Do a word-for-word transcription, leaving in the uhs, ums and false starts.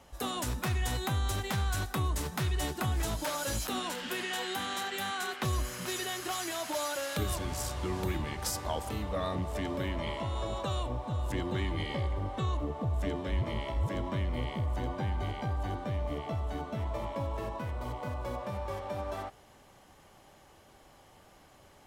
Of Ivan Fellini, Fellini, Fellini, Fellini, Fellini, Fellini, Fellini.